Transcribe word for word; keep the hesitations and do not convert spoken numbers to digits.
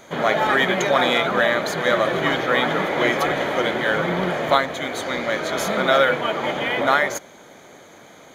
like three to twenty-eight grams. We have a huge range of weights we can put in here to fine-tune swing weights. Just another nice